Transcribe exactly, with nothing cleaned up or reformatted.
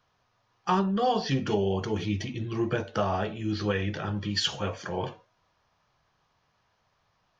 Anodd yw dod o hyd i unrhyw beth da i'w ddweud am fis Chwefror.